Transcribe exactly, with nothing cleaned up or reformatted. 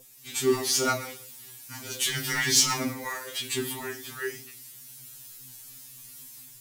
two oh seven, and the two thirty-seven were to two forty-three.